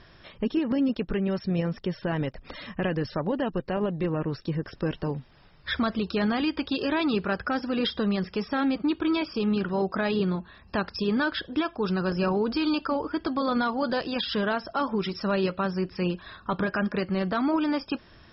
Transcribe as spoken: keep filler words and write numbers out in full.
Якія вынікі прынёс Менскі саміт? Радыёсвабода апытала беларускіх экспертаў. Шматлікія аналітыкі і раней прадказвалі, што Менскі саміт не прынясе мір ва ўкраіну. Так ці інакш, для кожнага з яго ўдзельнікаў гэта была нагода яшчэ раз агучыць свае пазіцыі. А пра канкрэтныя дамоўленасці